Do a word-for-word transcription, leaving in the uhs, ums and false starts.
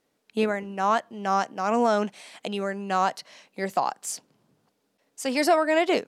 You are not, not, not alone, and you are not your thoughts. So here's what we're going to do.